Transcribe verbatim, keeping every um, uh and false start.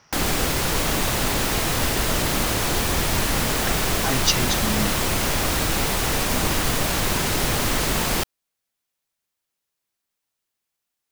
I changed my mind.